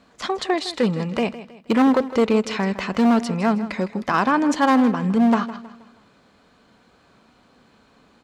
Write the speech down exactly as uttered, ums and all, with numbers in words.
상처일 수도 있는데 이런 것들이 잘 다듬어지면 결국 나라는 사람을 만든다.